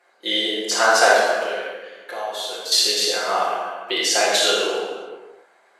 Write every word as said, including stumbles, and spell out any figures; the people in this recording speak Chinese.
一、参赛团队高十七减二比赛制度。